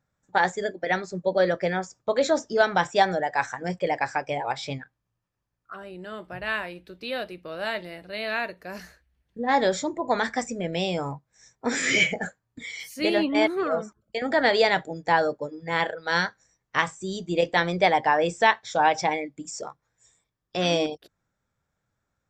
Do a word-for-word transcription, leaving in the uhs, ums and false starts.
Así recuperamos un poco de lo que nos... Porque ellos iban vaciando la caja, no es que la caja quedaba llena. Ay, no, pará. Y tu tío, tipo, dale, re garca. Claro, yo un poco más casi me meo. O sea, de los Sí, nervios. no. Que nunca me habían apuntado con un arma así directamente a la cabeza, yo agachada en el piso. Ay, Eh,